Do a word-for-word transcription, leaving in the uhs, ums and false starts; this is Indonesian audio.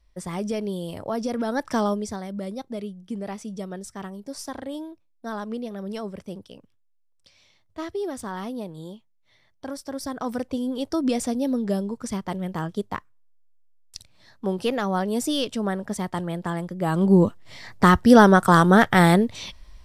Saja nih, wajar banget kalau misalnya banyak dari generasi zaman sekarang itu sering ngalamin yang namanya overthinking. Tapi masalahnya nih, terus-terusan overthinking itu biasanya mengganggu kesehatan mental kita. Mungkin awalnya sih cuman kesehatan mental yang keganggu, tapi lama-kelamaan